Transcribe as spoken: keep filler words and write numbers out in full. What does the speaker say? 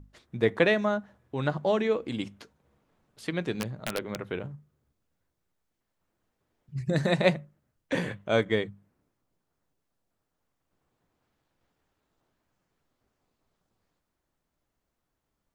de crema, unas Oreo y listo. ¿Sí me entiendes a lo que me refiero? Ok.